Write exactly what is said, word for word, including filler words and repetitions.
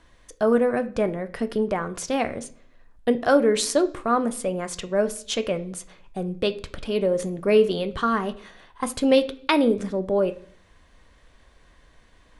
odor of dinner cooking downstairs, an odor so promising as to roast chickens and baked potatoes and gravy and pie as to make any little boy